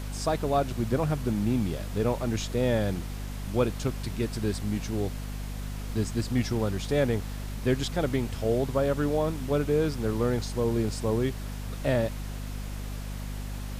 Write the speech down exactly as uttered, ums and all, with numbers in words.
psychologically, they don't have the meme yet. They don't understand what it took to get to this mutual, this this mutual understanding. They're just kind of being told by everyone what it is, and they're learning slowly and slowly. And